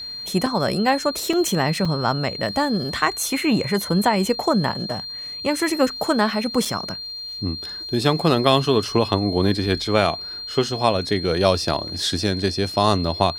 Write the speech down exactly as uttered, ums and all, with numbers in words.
提到的应该说听起来是很完美的，但它其实也是存在一些困难的，应该说这个困难还是不小的。嗯，对，像困难刚刚说的，除了韩国国内这些之外啊，说实话了，这个要想实现这些方案的话，